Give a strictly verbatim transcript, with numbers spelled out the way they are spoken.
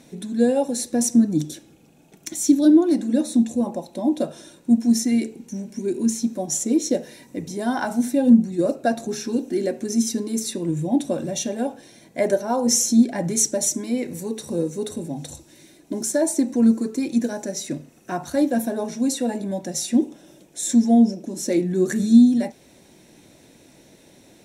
Douleurs spasmodiques. Si vraiment les douleurs sont trop importantes, vous pouvez, vous pouvez aussi penser eh bien, à vous faire une bouillotte, pas trop chaude, et la positionner sur le ventre. La chaleur aidera aussi à déspasmer votre, votre ventre. Donc ça, c'est pour le côté hydratation. Après, il va falloir jouer sur l'alimentation. Souvent, on vous conseille le riz, la